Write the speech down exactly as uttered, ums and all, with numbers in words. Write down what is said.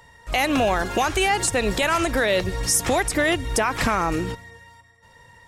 and more. Want the edge? Then get on the grid. sports grid dot com.